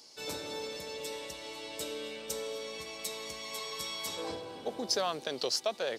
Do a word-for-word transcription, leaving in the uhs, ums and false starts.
Pokud se vám tento statek